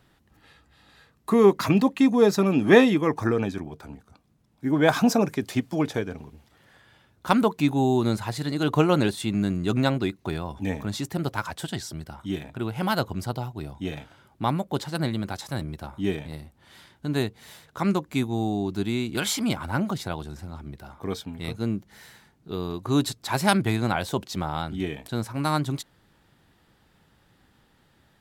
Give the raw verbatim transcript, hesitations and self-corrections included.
그 감독기구에서는 왜 이걸 걸러내지를 못합니까? 이거 왜 항상 그렇게 뒷북을 쳐야 되는 겁니까? 감독기구는 사실은 이걸 걸러낼 수 있는 역량도 있고요. 네. 그런 시스템도 다 갖춰져 있습니다. 예. 그리고 해마다 검사도 하고요. 예. 맘먹고 찾아내려면 다 찾아냅니다. 예. 그런데 예. 감독기구들이 열심히 안 한 것이라고 저는 생각합니다. 그렇습니까? 예. 그건 어, 그 자세한 배경은 알 수 없지만 예. 저는 상당한 정치